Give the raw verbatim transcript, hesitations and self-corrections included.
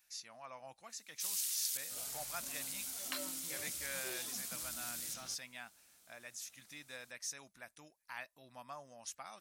Alors, on croit que c'est quelque chose qui se fait. On comprend très bien qu'avec euh, les intervenants, les enseignants, euh, la difficulté de, d'accès au plateau à, au moment où on se parle,